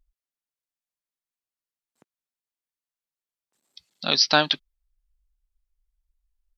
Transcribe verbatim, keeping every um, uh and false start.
Now it's time to